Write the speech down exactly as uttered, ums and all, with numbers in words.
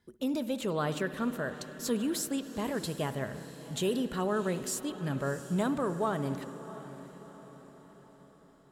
Individualize your comfort so you sleep better together. J D Power ranks Sleep Number number one in